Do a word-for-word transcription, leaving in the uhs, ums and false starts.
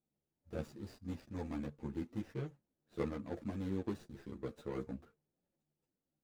Das ist nicht nur meine politische, sondern auch meine juristische Überzeugung.